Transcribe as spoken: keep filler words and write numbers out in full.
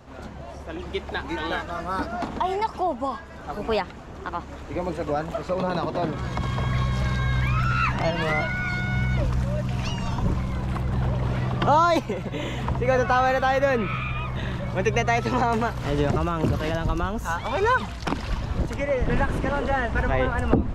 Sa gitna. Gitna ka nga. Ay, naku ba? Ako, kuya. Ako. Ikaw magsaguan. Sa unahan ako, tol. Ayun mo. Oy! Sige, tatawa na tayo dun. Muntik na tayo sa mama. Ay, di ba, Kamangs? Okay ka lang, Kamangs? Ah, okay lang. Sige, relax ka lang dyan. Para okay. Mga ano mo.